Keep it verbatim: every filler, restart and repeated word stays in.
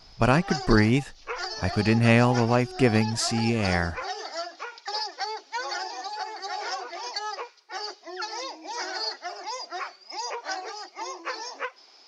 But I could breathe. I could inhale the life-giving sea air.